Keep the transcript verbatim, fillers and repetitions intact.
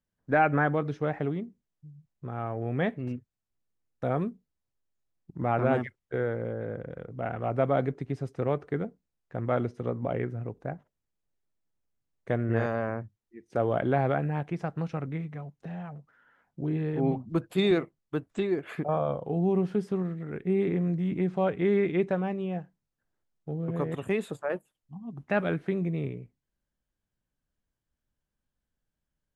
ده قعد معايا برضو شويه حلوين مع ومات. مم. تمام. بعدها تمام. جبت آه، بع- بعدها بقى جبت كيس استيراد كده. كان بقى الاستيراد بقى يظهر وبتاع. كان يا يتسوق لها بقى انها كيسه اتناشر جيجا وبتاع و وبتطير بتطير. اه وبروسيسور اي ام دي اي خمسة اي اي تمانية و وكانت رخيصة ساعتها. اه جبتها ب ألفين جنيه.